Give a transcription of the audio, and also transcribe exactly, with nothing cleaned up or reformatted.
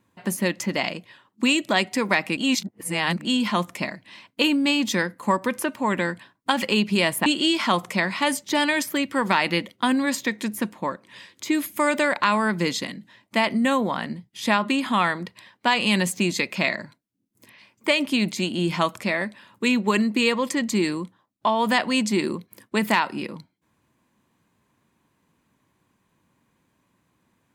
episode today, we'd like to recognize Zan-E Healthcare, a major corporate supporter of A P S. Zan-E Healthcare has generously provided unrestricted support to further our vision that no one shall be harmed by anesthesia care. Thank you, G E Healthcare. We wouldn't be able to do all that we do without you.